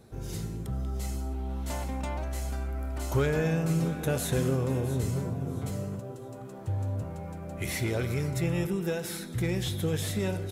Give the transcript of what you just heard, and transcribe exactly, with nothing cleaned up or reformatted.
Cuéntaselo. Y si alguien tiene dudas que esto es cierto,